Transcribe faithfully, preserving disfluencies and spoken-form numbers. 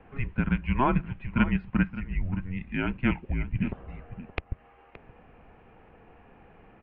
interregionali tutti i treni espressi diurni e anche alcuni direttivi.